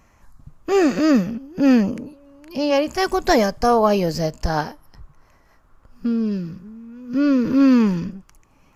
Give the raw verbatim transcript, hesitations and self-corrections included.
うんうん、うん。やりたいことはやった方がいいよ、絶対。うん。うんうん。